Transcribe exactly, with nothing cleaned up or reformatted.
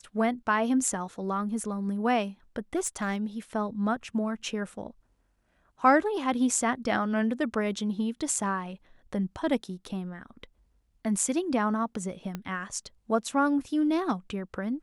went by himself along his lonely way, but this time he felt much more cheerful. Hardly had he sat down under the bridge and heaved a sigh, than Puddocky came out, and sitting down opposite him, asked, "What's wrong with you now, dear Prince?"